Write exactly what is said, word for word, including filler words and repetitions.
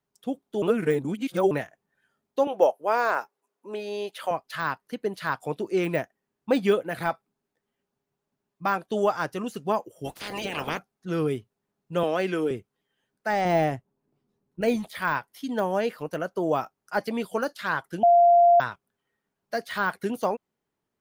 ทุกตัวเลยเรนูยิกโยงเนี่ยต้องบอกว่ามีฉากที่เป็นฉากของตัวเองเนี่ยไม่เยอะนะครับบางตัวอาจจะรู้สึกว่าโอ้โหแค่นี้เองเหรอวะเลยน้อยเลยแต่ในฉากที่น้อยของแต่ละตัวอาจจะมีคนละฉากถึงฉากแต่ฉากถึงสอง